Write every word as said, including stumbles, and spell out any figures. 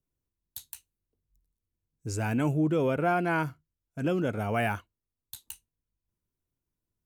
Zanen hudowar rana a launin rawaya.